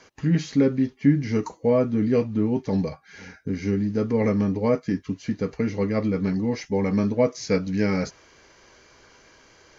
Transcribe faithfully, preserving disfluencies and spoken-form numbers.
plus l'habitude, je crois, de lire de haut en bas. Je lis d'abord la main droite et tout de suite après, je regarde la main gauche. Bon, la main droite, ça devient